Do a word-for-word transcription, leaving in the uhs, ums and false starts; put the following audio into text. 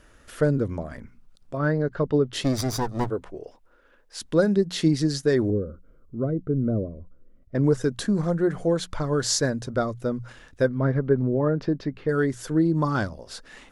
Friend of mine, buying a couple of cheeses at Liverpool. Splendid cheeses they were, ripe and mellow, and with a two hundred horsepower scent about them that might have been warranted to carry three miles